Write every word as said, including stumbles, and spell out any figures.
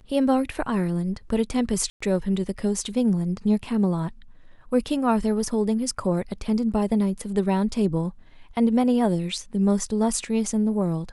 He embarked for Ireland, but a tempest drove him to the coast of England near Camelot, where King Arthur was holding his court attended by the Knights of the Round Table and many others, the most illustrious in the world.